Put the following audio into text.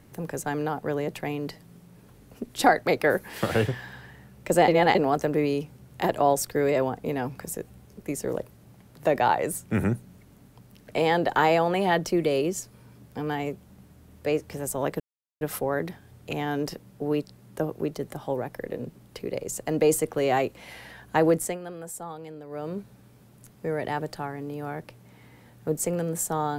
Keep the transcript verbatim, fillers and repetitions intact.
them because I'm not really a trained chart maker. Right. Because I, I didn't want them to be at all screwy. I want, you know, because these are like the guys. Mm-hmm. And I only had two days, and I, because that's all I could afford, and we the, we did the whole record in two days. And basically, I, I would sing them the song in the room. We were at Avatar in New York. I would sing them the song.